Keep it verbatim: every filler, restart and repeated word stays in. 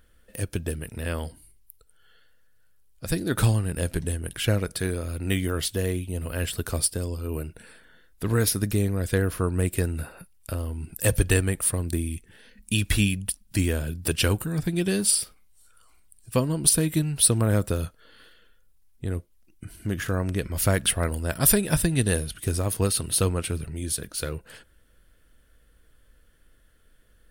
epidemic now. I think they're calling it an epidemic. Shout out to uh, New Year's Day, you know, Ashley Costello and the rest of the gang right there for making um, Epidemic from the E P, the uh, the Joker, I think it is. If I'm not mistaken, somebody have to, you know, make sure I'm getting my facts right on that. I think I think it is because I've listened to so much of their music. So